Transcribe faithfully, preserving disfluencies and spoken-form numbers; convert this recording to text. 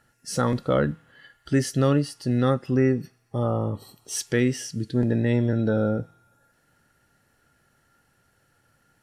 sound card. Please notice to not leave uh, space between the name and the